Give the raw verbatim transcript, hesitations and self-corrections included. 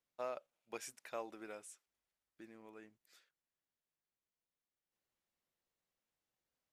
Daha basit kaldı biraz benim olayım.